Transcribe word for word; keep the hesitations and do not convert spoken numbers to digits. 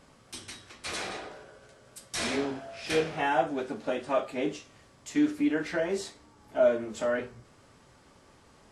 You should have, with the plate top cage, two feeder trays. Um, sorry,